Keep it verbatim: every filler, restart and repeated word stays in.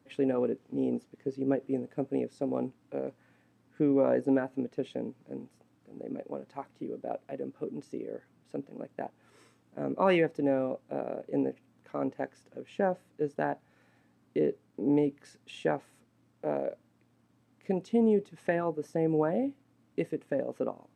actually know what it means, because you might be in the company of someone uh, who uh, is a mathematician, and, and they might want to talk to you about idempotency or something like that. Um, all you have to know uh, in the context of Chef is that it makes Chef uh, continue to fail the same way if it fails at all.